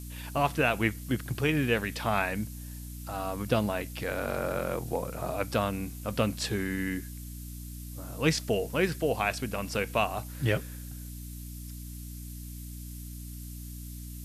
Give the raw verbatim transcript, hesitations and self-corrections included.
after that, we've we've completed it every time. Uh, we've done like uh, what uh, I've done. I've done two, uh, at least four. At least four heists we've done so far. Yep.